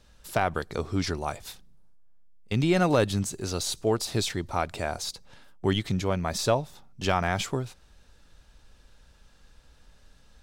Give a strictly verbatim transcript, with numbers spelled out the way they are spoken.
fabric of Hoosier life. Indiana Legends is a sports history podcast where you can join myself, John Ashworth,